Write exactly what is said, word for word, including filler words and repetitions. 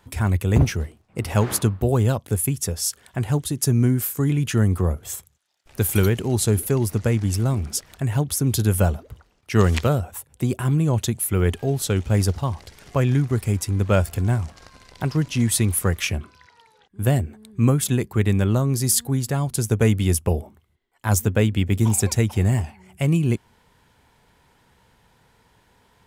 Mechanical injury. It helps to buoy up the fetus and helps it to move freely during growth. The fluid also fills the baby's lungs and helps them to develop. During birth, the amniotic fluid also plays a part by lubricating the birth canal and reducing friction. Then, most liquid in the lungs is squeezed out as the baby is born. As the baby begins to take in air, any liquid